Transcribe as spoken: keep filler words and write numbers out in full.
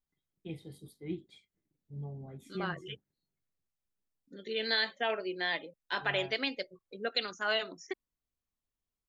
Eso es susodicho. No hay ciencia. Vale, no tiene nada extraordinario. Nada. Aparentemente, pues, es lo que no sabemos.